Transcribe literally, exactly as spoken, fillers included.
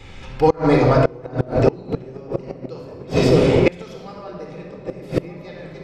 por megavatio durante un periodo de dos meses. Esto sumado al decreto de eficiencia energética